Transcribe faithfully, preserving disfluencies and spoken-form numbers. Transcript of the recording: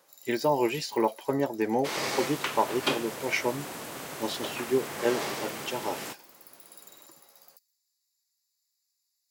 Ils enregistrent leur première démo, produite par Ricardo Pachón dans son studio El Jarraf.